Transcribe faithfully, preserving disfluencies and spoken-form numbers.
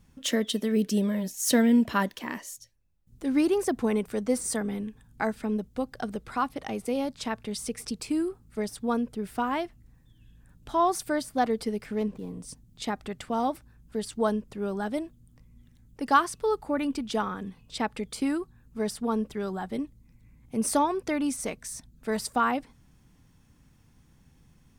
Church of the Redeemer's Sermon Podcast. The readings appointed for this sermon are from the book of the prophet Isaiah, chapter sixty-two, verse one through five, Paul's first letter to the Corinthians, chapter twelve, verse one through eleven, the Gospel according to John, chapter two, verse one through eleven, and Psalm thirty-six, verse five